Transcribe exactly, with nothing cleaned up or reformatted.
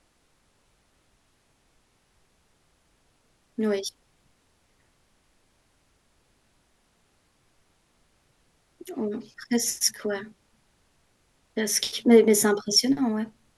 Oui. Mmh, presque, ouais. Presque, mais mais c'est impressionnant, ouais.